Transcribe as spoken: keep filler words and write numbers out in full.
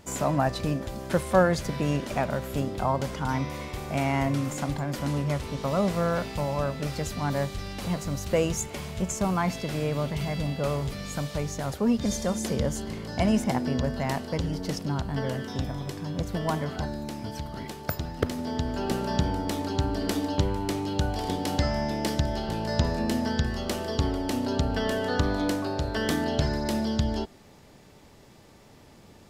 So much. He prefers to be at our feet all the time, and sometimes when we have people over or we just want to have some space, it's so nice to be able to have him go someplace else where he can still see us, and he's happy with that, but he's just not under our feet all the time. It's wonderful. That's great.